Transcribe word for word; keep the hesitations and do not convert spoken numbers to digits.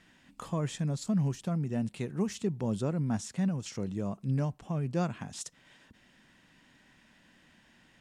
کارشناسان هشدار میدن که رشد بازار مسکن استرالیا ناپایدار هست.